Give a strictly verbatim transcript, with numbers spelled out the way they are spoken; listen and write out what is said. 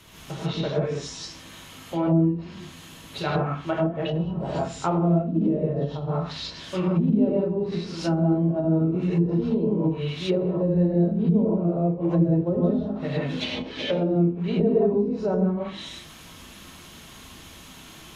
nicht mehr ist. Und klar, man erkennt das, aber wie er verwacht und wie er wirklich zusammen äh, mit diesen Dingen umgeht, wie er unter seine Liebe und unter seine Freundschaft hält, äh, wie er wirklich zusammen